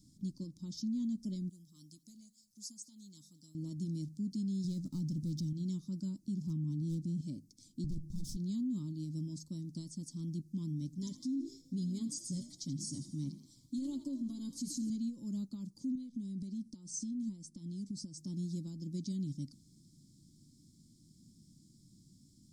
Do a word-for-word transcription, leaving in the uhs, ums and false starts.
Նիկոլ Փաշինյանը Կրեմլում հանդիպել է Ռուսաստանի նախագահ Վլադիմիր Պուտինի և Ադրբեջանի նախագահ Իլհամ Ալիևի հետ։ Իդեպ Փաշինյանն ու Ալիևը Մոսկվայում կայացած հանդիպման մեկնարկին միմյանց ձեռք չեն սեղմել։ Եռակողմ բանակցությունների օրակարգում էր նոյեմբերի տասին Հայաստանի, Ռուսաստանի և Ադրբեջանի ղեկավարները